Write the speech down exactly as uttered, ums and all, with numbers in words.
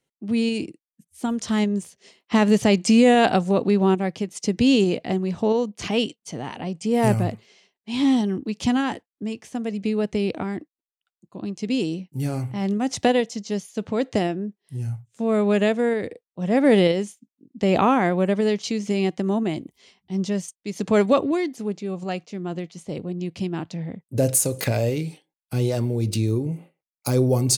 we sometimes have this idea of what we want our kids to be, and we hold tight to that idea, yeah. but man, we cannot make somebody be what they aren't going to be. Yeah. And much better to just support them yeah. for whatever, whatever it is they are, whatever they're choosing at the moment, and just be supportive. What words would you have liked your mother to say when you came out to her? That's okay. I am with you. I want